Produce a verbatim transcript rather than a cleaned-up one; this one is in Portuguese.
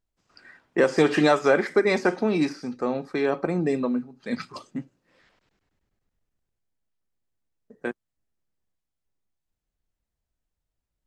E assim, eu tinha zero experiência com isso, então fui aprendendo ao mesmo tempo.